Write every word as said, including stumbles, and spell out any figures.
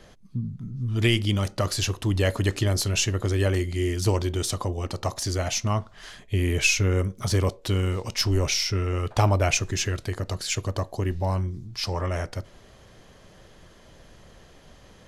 régi nagy taxisok tudják, hogy a kilencvenes évek az egy eléggé zord időszaka volt a taxizásnak, és azért ott, ott súlyos támadások is érték a taxisokat akkoriban, sorra lehetett